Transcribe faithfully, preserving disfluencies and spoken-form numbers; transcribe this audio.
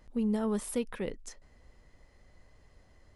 We know a secret.